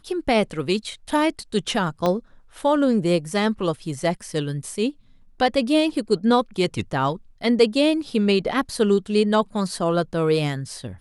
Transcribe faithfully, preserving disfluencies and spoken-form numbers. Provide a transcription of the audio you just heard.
Kim Petrovich tried to chuckle, following the example of His Excellency, but again he could not get it out, and again he made absolutely no consolatory answer.